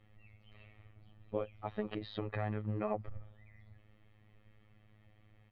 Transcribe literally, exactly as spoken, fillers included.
But I think it's some kind of knob.